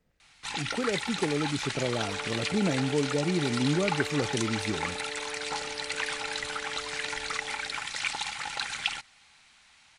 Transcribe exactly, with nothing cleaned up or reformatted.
In quell'articolo lei dice tra l'altro: la prima a involgarire il linguaggio fu la televisione.